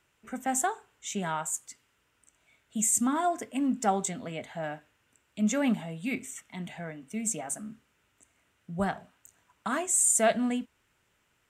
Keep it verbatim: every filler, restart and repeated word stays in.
Professor?" she asked. He smiled indulgently at her, enjoying her youth and her enthusiasm. "Well, I certainly